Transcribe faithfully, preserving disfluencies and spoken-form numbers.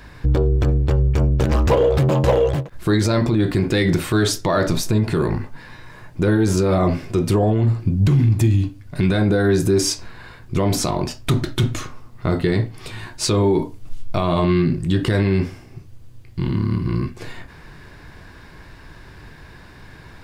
For example, you can take the first part of Stinky Room. There is uh, the drone, dum-dee, and then there is this drum sound, tup-tup, okay? So um, you can... Mm,